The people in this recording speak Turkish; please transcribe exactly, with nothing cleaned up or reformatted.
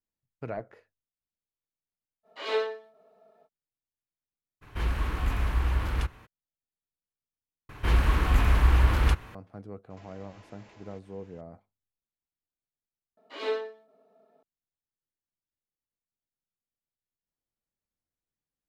Prag. Hadi bakalım, hayvan sanki biraz zor ya.